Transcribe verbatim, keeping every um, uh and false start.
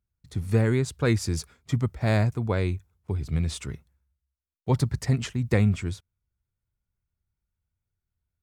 to various places to prepare the way for his ministry. What a potentially dangerous